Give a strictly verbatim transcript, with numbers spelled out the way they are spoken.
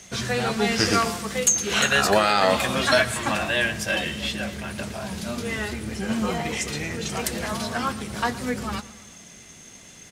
Yeah, there's wow. You can look back from one of there and say, shit, I've climbed up high. Yeah. I can recline up.